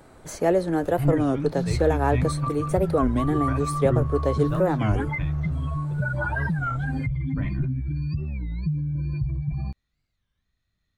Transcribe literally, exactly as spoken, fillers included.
Parcial és una altra forma de protecció legal que s'utilitza habitualment en la indústria per protegir el programari.